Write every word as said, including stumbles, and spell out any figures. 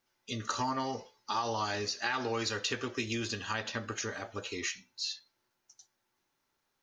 Inconel alloys are typically used in high temperature applications.